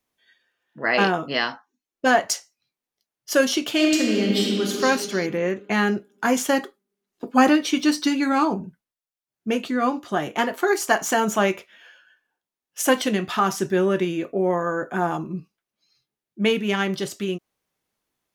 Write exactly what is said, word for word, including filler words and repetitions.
Right. Um, yeah. But so she came to me and she was frustrated. And I said, why don't you just do your own? Make your own play. And at first that sounds like such an impossibility, or um, maybe I'm just being